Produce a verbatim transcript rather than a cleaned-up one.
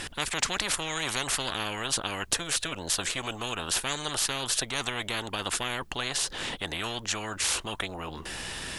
After twenty-four eventful hours, our two students of human motives found themselves together again by the fireplace in the Old George smoking room.